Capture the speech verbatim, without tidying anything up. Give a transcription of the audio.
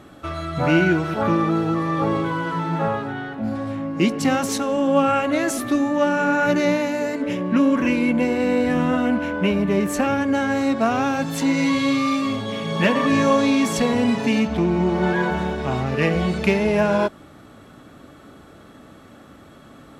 bihurtu. Itxasoan ez duaren lurrinean nire izana ebatzi, nervioi sentitu arenkea.